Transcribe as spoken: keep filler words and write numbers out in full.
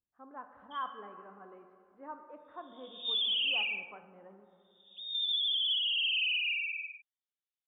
हमरा खराब लागि रहल अछि जे हम एखन धरि पोथी किएक नहि पढ़ने रही।